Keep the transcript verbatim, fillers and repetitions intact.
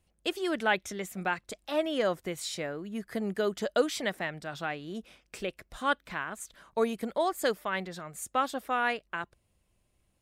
If you would like to listen back to any of this show, you can go to ocean f m dot i e, click podcast, or you can also find it on Spotify, Apple